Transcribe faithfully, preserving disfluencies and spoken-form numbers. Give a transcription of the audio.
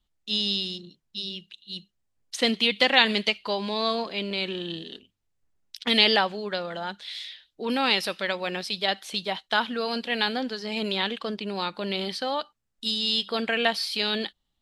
y, y, y sentirte realmente cómodo en el, en el laburo, ¿verdad? Uno eso, pero bueno, si ya, si ya estás luego entrenando, entonces genial, continúa con eso. Y con relación